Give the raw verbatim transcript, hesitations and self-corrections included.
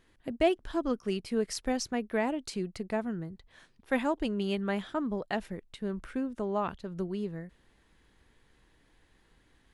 I beg publicly to express my gratitude to government for helping me in my humble effort to improve the lot of the weaver.